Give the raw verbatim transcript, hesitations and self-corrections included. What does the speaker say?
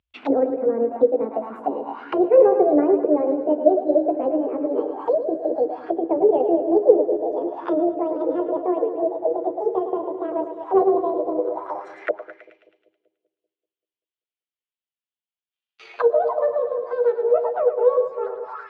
in order to come on and speak about this instead. And it kind of also reminds the audience that this is the President of the United States who's speaking. This is the leader who is making this decision, and who's going ahead and has the authority to make it, because the states are sort of established right from the very beginning of the state. And